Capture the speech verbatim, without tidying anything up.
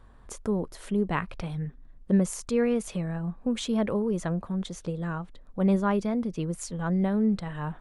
Thoughts flew back to him, the mysterious hero who she had always unconsciously loved when his identity was still unknown to her.